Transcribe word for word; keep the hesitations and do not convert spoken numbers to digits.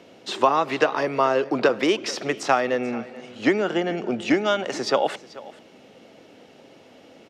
Es war wieder einmal unterwegs mit seinen Jüngerinnen und Jüngern. Es ist ja oft